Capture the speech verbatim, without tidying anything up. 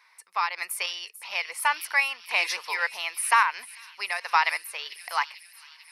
vitamin C paired with sunscreen, paired Beautiful. with European sun, we know that vitamin C, like,